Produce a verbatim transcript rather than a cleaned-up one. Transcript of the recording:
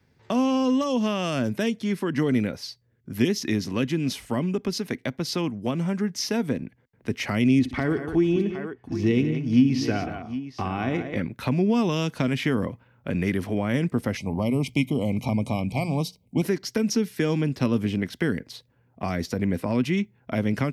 Aloha, and thank you for joining us. This is Legends from the Pacific, episode one hundred seven, The Chinese Pirate Queen, Zheng Yi-Sao. I am Kamuela Kaneshiro, a native Hawaiian professional writer, speaker, and Comic-Con panelist with extensive film and television experience. I study mythology, I have encountered